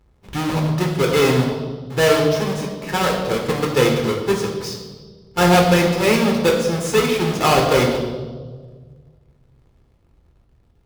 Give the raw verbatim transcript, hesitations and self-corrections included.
do differ in their intrinsic character from the data of physics. I have maintained that sensations are data